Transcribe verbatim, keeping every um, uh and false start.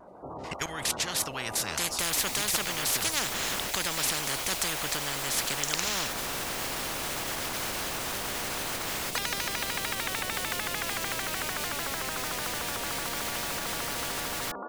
It works just the way it sounds. データを外遊びの好きな子供さんだったということなんですけれども、